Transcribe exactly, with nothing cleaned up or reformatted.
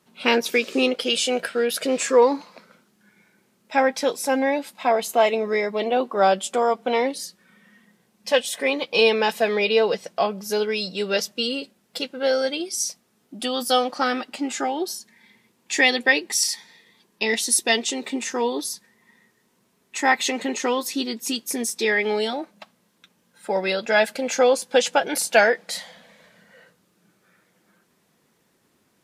Hands-free communication, cruise control, power tilt sunroof, power sliding rear window, garage door openers, touchscreen, A M F M radio with auxiliary U S B capabilities, dual zone climate controls, trailer brakes, air suspension controls, traction controls, heated seats and steering wheel, four-wheel drive controls, push button start,